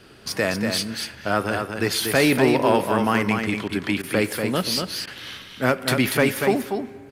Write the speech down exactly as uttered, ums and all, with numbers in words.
extends uh, the, this fable of reminding people to be faithfulness, uh, to be faithful.